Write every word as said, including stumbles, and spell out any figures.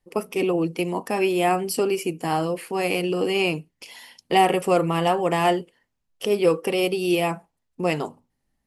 pues que lo último que habían solicitado fue lo de la reforma laboral, que yo creería, bueno.